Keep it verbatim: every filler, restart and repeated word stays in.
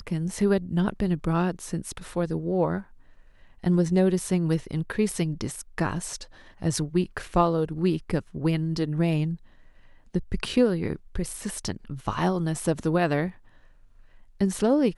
Hopkins, who had not been abroad since before the war, and was noticing with increasing disgust, as week followed week of wind and rain, the peculiar, persistent vileness of the weather, and slowly